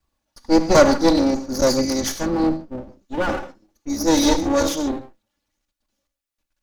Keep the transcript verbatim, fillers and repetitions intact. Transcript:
twebwe abagenewe kuzabiheshwa n'uko twizeye uwazuwe.